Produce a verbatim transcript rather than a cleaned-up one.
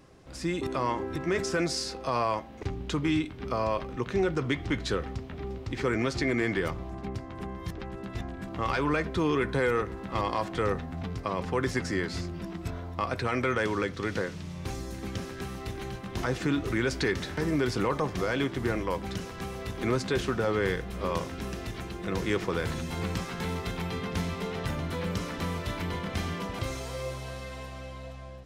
See, uh, it makes sense uh, to be uh, looking at the big picture if you're investing in India. Uh, I would like to retire uh, after uh, forty-six years. Uh, at one hundred, I would like to retire. I feel real estate. I think there is a lot of value to be unlocked. Investors should have a uh, you know, ear for that.